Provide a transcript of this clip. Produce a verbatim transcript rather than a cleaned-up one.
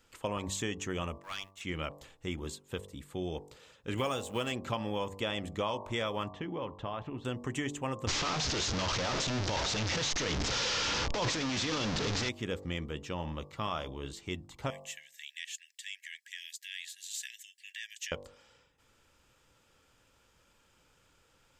following surgery on a brain tumour. He was fifty-four. As well as winning Commonwealth Games gold, Pierre won two world titles and produced one of the fastest knockouts in boxing history. Boxing New Zealand executive member John Mackay was head coach of the national team during Pierre's days as a South Auckland amateur.